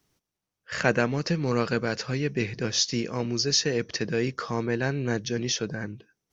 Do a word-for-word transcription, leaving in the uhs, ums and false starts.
خدمات مراقبتهای بهداشتی آموزش ابتدایی کاملا مجانی شدند.